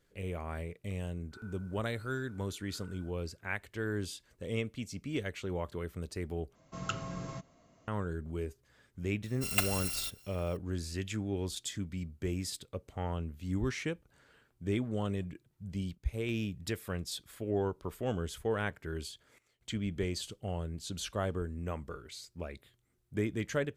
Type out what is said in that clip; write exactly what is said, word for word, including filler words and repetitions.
A I. And the what I heard most recently was actors, the A M P T P actually walked away from the table countered with they didn't want uh, residuals to be based upon viewership. They wanted the pay difference for performers, for actors, to be based on subscriber numbers. Like they, they tried to